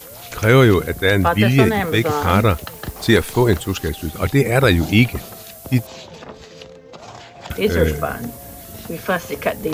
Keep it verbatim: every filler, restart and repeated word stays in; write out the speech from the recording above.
Det kræver jo, at der er en Bare vilje i begge parter til at få en tostatsløsning, og det er der jo ikke. De, Israel's fine. We first cut the